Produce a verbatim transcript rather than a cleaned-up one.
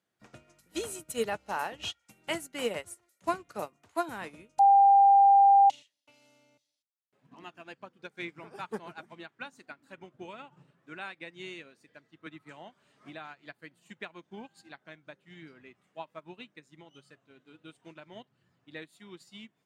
Visitez la page s b s point com point a u. On n'attendait pas tout à fait Yves Lampaert à la première place, c'est un très bon coureur. De là à gagner, c'est un petit peu différent. Il a, il a fait une superbe course, il a quand même battu les trois favoris quasiment de, cette, de, de ce qu'on de la montre. Il a su aussi